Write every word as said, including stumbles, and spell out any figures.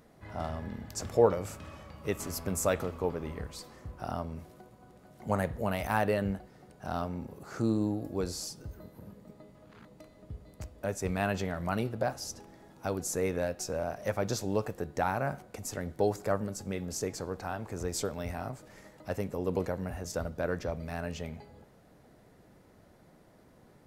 um, supportive, it's, it's been cyclic over the years. Um, when, I, when I add in um, who was, I'd say, managing our money the best, I would say that uh, if I just look at the data, considering both governments have made mistakes over time, because they certainly have, I think the Liberal government has done a better job managing